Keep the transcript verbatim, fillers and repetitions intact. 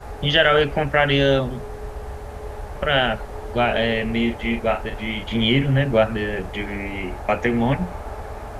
Em geral, eu compraria para meio de guarda de dinheiro, né? Guarda de patrimônio.